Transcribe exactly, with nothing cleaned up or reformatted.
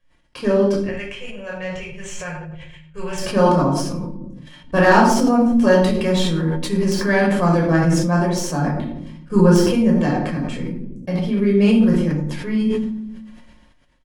killed, and the king lamenting his son, who was killed also. But Absalom fled to Geshur, to his grandfather by his mother's side, who was king of that country, and he remained with him three